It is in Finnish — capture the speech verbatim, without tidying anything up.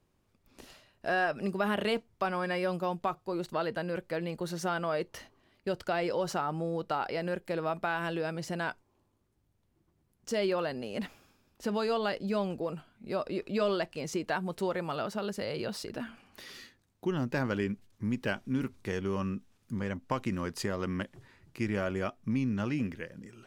ö, niin kuin vähän reppanoina, jonka on pakko just valita nyrkkeily, niin kuin sä sanoit, jotka ei osaa muuta ja nyrkkeily vaan päähän lyömisenä, se ei ole niin. Se voi olla jonkun, jo, jollekin sitä, mutta suurimmalle osalle se ei ole sitä. Kuunnellaan tähän väliin, mitä nyrkkeily on meidän pakinoitsijallemme kirjailija Minna Lindgrenille.